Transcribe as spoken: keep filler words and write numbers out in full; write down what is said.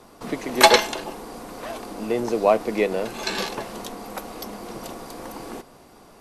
Quickly give that lens a wipe again. Huh?